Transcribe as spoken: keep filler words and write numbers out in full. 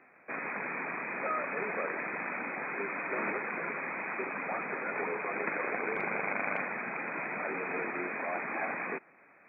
anybody is still listening, just watch the network on the television. I really do broadcast